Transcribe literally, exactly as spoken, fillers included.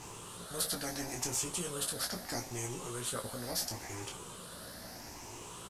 musste dann den Intercity in Richtung Stuttgart nehmen, welcher auch in Rostock hielt.